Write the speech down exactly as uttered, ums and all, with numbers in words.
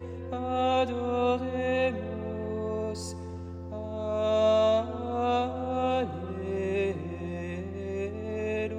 Adoremus, Alleluia.